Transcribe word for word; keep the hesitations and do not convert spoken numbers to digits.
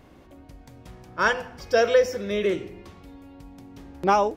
and sterilized needle. Now